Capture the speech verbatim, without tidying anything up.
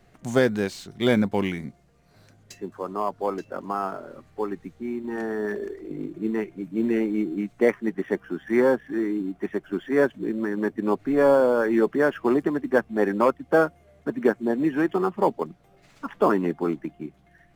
κουβέντες λένε πολλοί. Συμφωνώ απόλυτα. Μα πολιτική είναι, είναι, είναι η, η τέχνη της εξουσίας, η, της εξουσίας με, με την οποία, η οποία ασχολείται με την καθημερινότητα, με την καθημερινή ζωή των ανθρώπων. Αυτό είναι η πολιτική.